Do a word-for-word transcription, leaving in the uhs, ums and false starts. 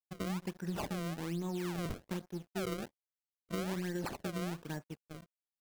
creixent del nou i l'estat pur, de manera democràtica.